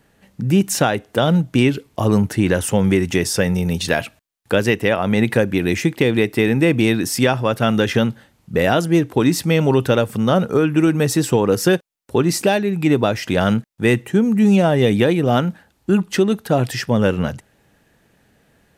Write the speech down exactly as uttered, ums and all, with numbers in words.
Die Zeit'tan bir alıntıyla son vereceğiz sayın dinleyiciler. Gazete, Amerika Birleşik Devletleri'nde bir siyah vatandaşın beyaz bir polis memuru tarafından öldürülmesi sonrası polislerle ilgili başlayan ve tüm dünyaya yayılan ırkçılık tartışmalarına